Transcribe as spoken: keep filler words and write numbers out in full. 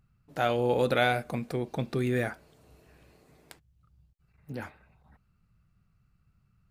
o otra con tu, con tu idea. Ya.